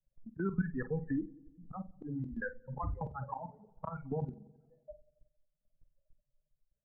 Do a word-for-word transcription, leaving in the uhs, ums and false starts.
deux rue des Rompés, vingt-deux mille trois cent cinquante, Saint-Jouan-de-Luz.